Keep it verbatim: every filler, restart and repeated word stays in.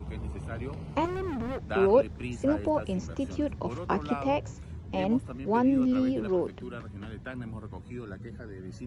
Alan Brooke Road, Singapore Institute of Architects, and Wan Lee Road.